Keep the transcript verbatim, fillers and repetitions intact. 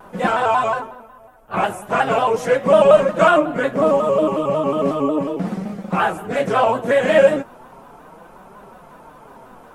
از تلاش گردان بگو، از نجات